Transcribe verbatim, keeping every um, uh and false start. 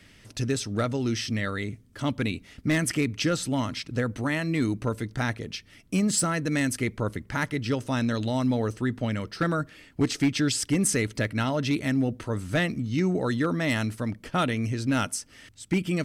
to this revolutionary company. Manscaped just launched their brand new Perfect Package. Inside the Manscaped Perfect Package, you'll find their Lawnmower three point oh trimmer, which features skin-safe technology and will prevent you or your man from cutting his nuts. Speaking of